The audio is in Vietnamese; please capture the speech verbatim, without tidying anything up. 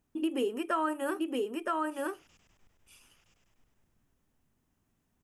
Đi biển với tôi nữa, đi biển với tôi nữa.